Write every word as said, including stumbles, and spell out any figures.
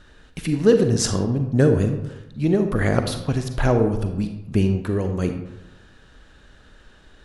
If you live in his home and know him, you know perhaps what his power with a weak, vain girl might